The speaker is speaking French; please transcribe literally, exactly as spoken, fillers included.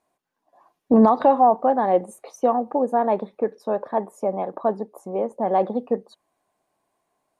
Nous n'entrerons pas dans la discussion opposant l'agriculture traditionnelle productiviste à l'agriculture